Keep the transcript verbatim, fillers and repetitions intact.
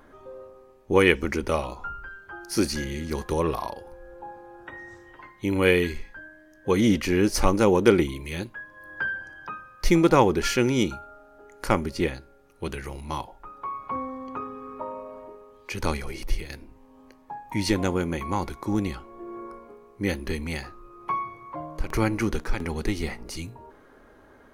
我也不知道自己有多老，因为我一直藏在我的里面，听不到我的声音，看不见我的容貌。直到有一天遇见那位美貌的姑娘，面对面，她专注地看着我的眼睛，